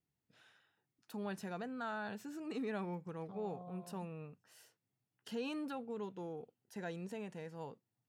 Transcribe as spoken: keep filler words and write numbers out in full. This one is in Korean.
정말 제가 맨날 스승님이라고 그러고 어. 엄청 개인적으로도 제가 인생에 대해서